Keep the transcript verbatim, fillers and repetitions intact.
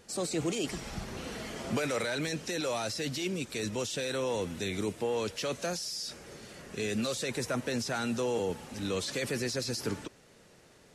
sociojurídica. Bueno, realmente lo hace Jimmy, que es vocero del grupo Chotas. Eh, no sé qué están pensando los jefes de esas estructuras.